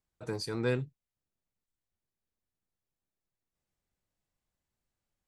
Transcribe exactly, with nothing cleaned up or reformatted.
atención de él.